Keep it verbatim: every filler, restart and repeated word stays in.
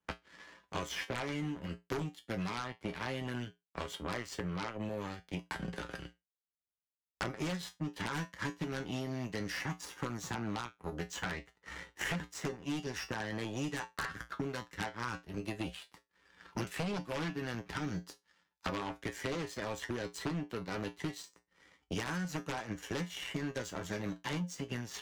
Aus Stein und bunt bemalt die einen, aus weißem Marmor die anderen. Am ersten Tag hatte man ihnen den Schatz von San Marco gezeigt, vierzehn Edelsteine, jeder achthundert Karat im Gewicht, und viel goldenen Tand, aber auch Gefäße aus Hyazinth und Amethyst, ja sogar ein Fläschchen, das aus einem einzigen